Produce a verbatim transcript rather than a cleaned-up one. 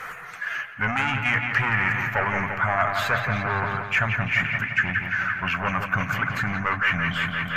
The immediate period following Park's Second World Championship victory was one of conflicting emotions.